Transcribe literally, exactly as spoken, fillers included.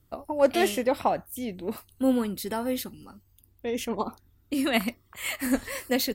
我顿时就好嫉妒。默默，你知道为什么吗？为什么？因为那是